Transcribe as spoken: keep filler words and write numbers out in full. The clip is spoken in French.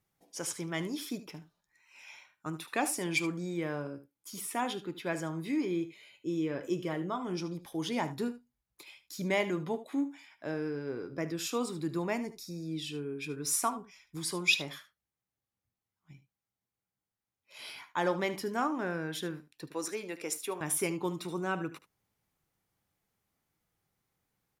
Ça serait magnifique. En tout cas, c'est un joli euh, tissage que tu as en vue et, et euh, également un joli projet à deux qui mêle beaucoup euh, bah, de choses ou de domaines qui, je, je le sens, vous sont chers. Oui. Alors maintenant, euh, je te poserai une question assez incontournable pour